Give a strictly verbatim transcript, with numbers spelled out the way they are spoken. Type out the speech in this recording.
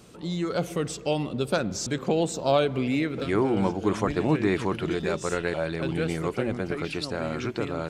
Eu mă bucur foarte mult de eforturile de apărare ale Uniunii Europene pentru că acestea ajută la